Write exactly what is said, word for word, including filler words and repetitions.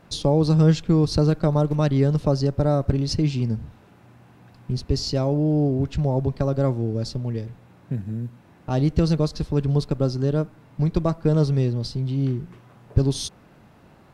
Só os arranjos que o César Camargo Mariano fazia para Elis Regina. Em especial o último álbum que ela gravou, Essa Mulher. Uhum. Ali tem os negócios que você falou de música brasileira muito bacanas mesmo, assim, de... pelos